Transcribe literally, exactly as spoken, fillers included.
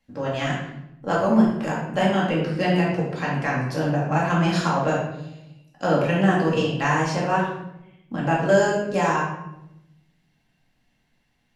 ตัวเนี้ยเราก็เหมือนกับได้มาเป็นเพื่อนกันผูกพันกันจนแบบว่าทำให้เขาแบบเออพัฒนาตัวเองได้ใช่ปะเหมือนแบบเลิกยา